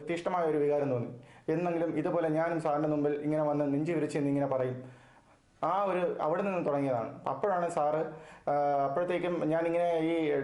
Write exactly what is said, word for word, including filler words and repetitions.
വ്യത്യസ്തമായ ഒരു വികാരം തോന്നി. എന്നെങ്കിലും ഇതുപോലെ ഞാനും സാറിൻ്റെ മുമ്പിൽ ഇങ്ങനെ വന്ന് നെഞ്ചു വിരിച്ച് എന്നിങ്ങനെ പറയും. ആ ഒരു അവിടെ നിന്ന് തുടങ്ങിയതാണ്. അപ്പോഴാണ് സാറ് അപ്പോഴത്തേക്കും ഞാനിങ്ങനെ ഈ